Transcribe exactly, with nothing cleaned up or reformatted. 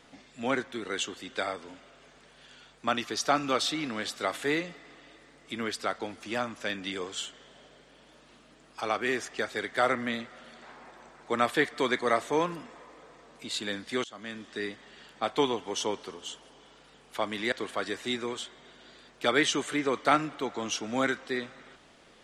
muerto y resucitado, manifestando así nuestra fe y nuestra confianza en Dios, a la vez que acercarme con afecto de corazón y silenciosamente a todos vosotros, familiares fallecidos, que habéis sufrido tanto con su muerte